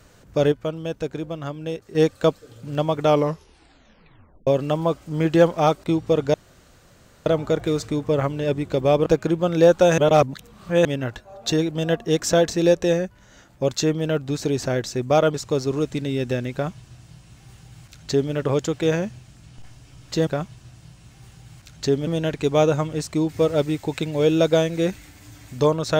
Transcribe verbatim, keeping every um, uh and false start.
Fry pan में तकरीबन हमने एक कप नमक डाला और नमक मीडियम आग के ऊपर गरम करके उसके ऊपर हमने अभी कबाब तकरीबन लेता है बारह मिनट छः मिनट एक साइड से लेते हैं और छः मिनट दूसरी साइड से। बारह इसको ज़रूरत ही नहीं है देने का। छः मिनट हो चुके हैं। छः का छः मिनट के बाद हम इसके ऊपर अभी कुकिंग ऑयल लगाएंगे दोनों साइड